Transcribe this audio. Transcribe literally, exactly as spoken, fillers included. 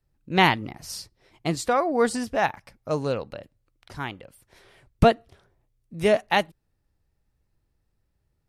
madness. And Star Wars is back a little bit, kind of. But the at